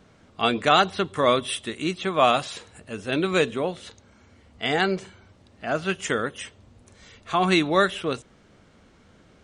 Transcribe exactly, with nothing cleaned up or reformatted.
on God's approach to each of us as individuals and as a church, how he works with